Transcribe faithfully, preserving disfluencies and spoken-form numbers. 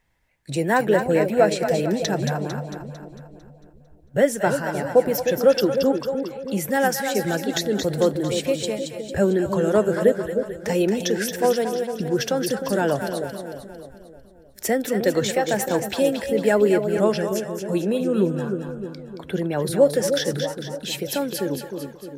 gdzie nagle pojawiła się tajemnicza brama. Bez wahania chłopiec przekroczył próg i znalazł się w magicznym podwodnym świecie, pełnym kolorowych ryb, tajemniczych stworzeń i błyszczących koralowców. W centrum tego świata stał piękny biały jednorożec o imieniu Luna, który miał złote skrzydła i świecący róg.